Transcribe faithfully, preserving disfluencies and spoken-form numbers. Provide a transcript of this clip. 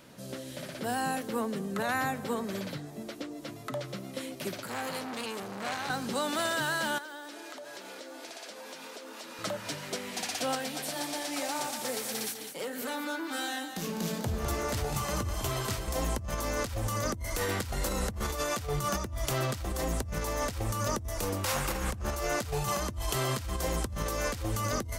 Mad woman, mad woman, keep calling me a mad woman. Boy, it's none of your business if I'm a mad woman.